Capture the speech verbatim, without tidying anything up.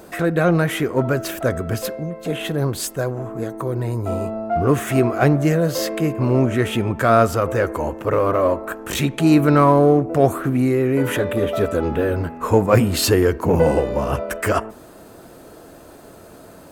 Hledal naši obec v tak bezútěšném stavu, jako není. Mluv jim andělsky, můžeš jim kázat jako prorok. Přikývnou po chvíli, však ještě ten den, chovají se jako hovátka.